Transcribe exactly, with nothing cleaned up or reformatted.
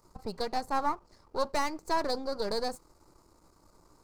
फिकट असावा व पॅन्टचा रंग गडद असावा।